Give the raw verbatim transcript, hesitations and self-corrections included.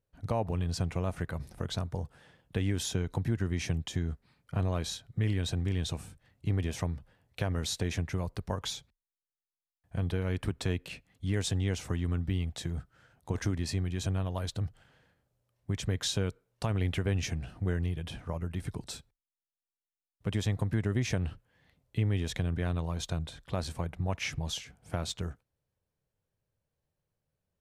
Gabon in Central Africa, for example, they use uh, computer vision to analyze millions and millions of images from cameras stationed throughout the parks. And uh, it would take years and years for a human being to go through these images and analyze them, which makes uh, timely intervention where needed rather difficult. But using computer vision, images can be analyzed and classified much, much faster.